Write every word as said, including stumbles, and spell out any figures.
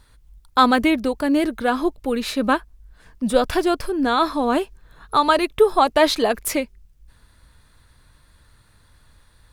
আমাদের দোকানের গ্রাহক পরিষেবা যথাযথ না হওয়ায় আমার একটু হতাশ লাগছে।